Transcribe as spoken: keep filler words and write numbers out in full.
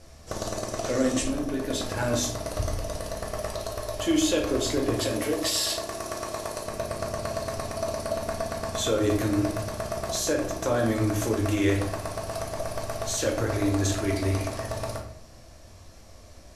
arrangement because it has two separate slip eccentrics, so you can set the timing for the gear separately and discreetly.